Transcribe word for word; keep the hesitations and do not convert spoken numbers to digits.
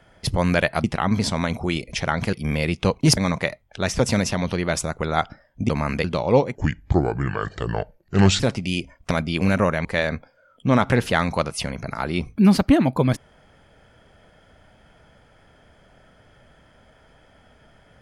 rispondere a Trump, insomma, in cui c'era anche in merito, gli spiegano che la situazione sia molto diversa da quella di domande del dolo, e qui probabilmente no. E non si tratta di, di un errore che non apre il fianco ad azioni penali. Non sappiamo come